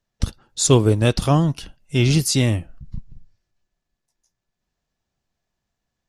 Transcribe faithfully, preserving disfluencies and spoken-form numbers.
Sauver notre ancre, et j'y tiens.